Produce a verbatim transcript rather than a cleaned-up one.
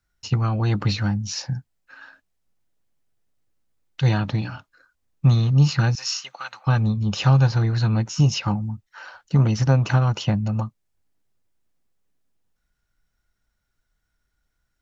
西瓜我也不喜欢吃。对呀，对呀。你你喜欢吃西瓜的话，你你挑的时候有什么技巧吗？就每次都能挑到甜的吗？